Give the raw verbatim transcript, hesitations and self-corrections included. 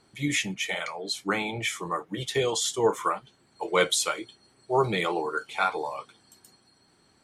Distribution channels range from a retail storefront, a website, or a mail-order catalog.